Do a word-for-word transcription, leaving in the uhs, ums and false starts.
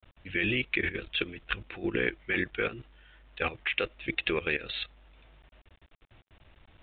Die Valley gehört zur Metropole Melbourne, der Hauptstadt Victorias.